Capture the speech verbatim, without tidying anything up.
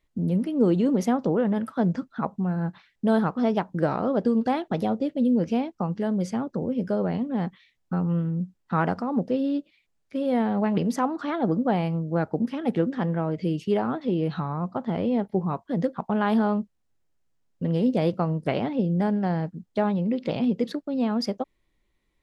những cái người dưới mười sáu tuổi là nên có hình thức học mà nơi họ có thể gặp gỡ và tương tác và giao tiếp với những người khác. Còn trên mười sáu tuổi thì cơ bản là um, họ đã có một cái cái uh, quan điểm sống khá là vững vàng và cũng khá là trưởng thành rồi, thì khi đó thì họ có thể phù hợp với hình thức học online hơn. Mình nghĩ vậy. Còn trẻ thì nên là cho những đứa trẻ thì tiếp xúc với nhau sẽ tốt.